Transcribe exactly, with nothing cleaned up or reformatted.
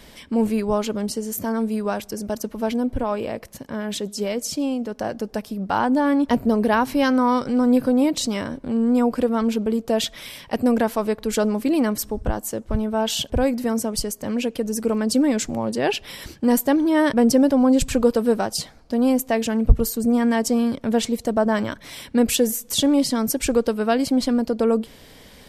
mówiło, żebym się zastanowiła, że to jest bardzo poważny projekt, że dzieci do, ta, do takich badań, etnografia, no, no niekoniecznie. Nie ukrywam, że byli też etnografowie, którzy odmówili nam współpracy, ponieważ projekt wiązał się z tym, że kiedy zgromadzimy już młodzież, następnie będziemy tą młodzież przygotowywać. To nie jest tak, że oni po prostu z dnia na dzień weszli w te badania. My przez trzy miesiące przygotowywaliśmy się metodologicznie.